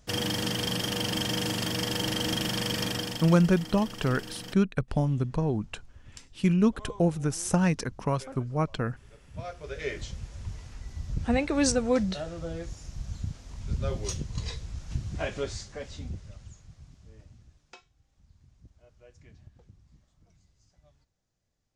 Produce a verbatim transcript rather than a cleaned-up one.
When the doctor stood upon the boat, he looked off the side across the water. I think it was the wood. There's no wood. It was scratching.